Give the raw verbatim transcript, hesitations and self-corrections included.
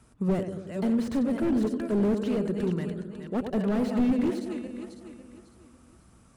Well, and Mister Vickers looked alertly at the two men. What advice do you give?